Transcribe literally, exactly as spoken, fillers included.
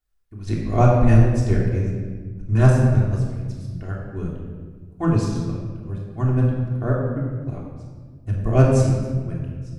It was a broad paneled staircase with massive balustrades of some dark wood, cornices along the doors ornamented with carved fruit and flowers, and broad seats in the windows.